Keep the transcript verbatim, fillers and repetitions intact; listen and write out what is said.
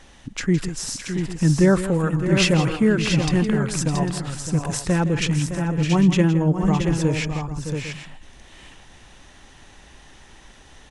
treatise, and therefore we shall here content ourselves with establishing one general proposition.